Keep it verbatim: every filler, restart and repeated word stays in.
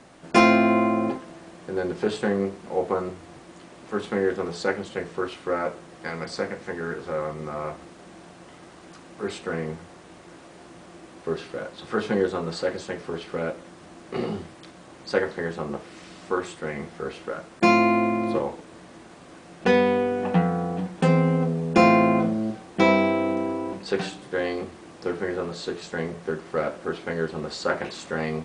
and then the fifth string open, first finger is on the second string, first fret, and my second finger is on the first string, first fret. So first finger is on the second string, first fret, second finger is on the first string, first fret. So sixth string, third finger is on the sixth string, third fret, first finger is on the second string,